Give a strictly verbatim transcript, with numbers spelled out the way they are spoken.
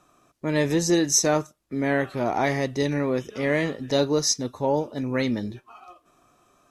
When I visited South America, I had dinner with Aaron, Douglas, Nicole, and Raymond.